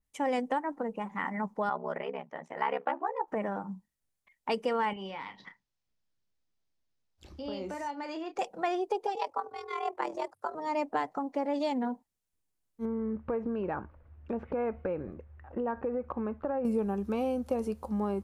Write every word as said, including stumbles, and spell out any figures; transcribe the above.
Cholentona porque ajá, no puedo aburrir, entonces la arepa es buena, pero hay que variarla. Y, pero Pues me dijiste, me dijiste que ya comen arepa, ya comen arepa con qué relleno. Mm, pues mira, es que depende. La que se come tradicionalmente, así como de